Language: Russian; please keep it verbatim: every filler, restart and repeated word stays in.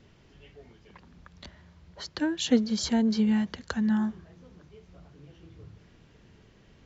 сто шестьдесят девятый канал